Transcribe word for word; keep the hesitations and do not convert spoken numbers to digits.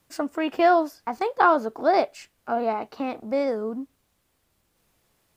Some free kills. I think that was a glitch. Oh yeah, I can't build.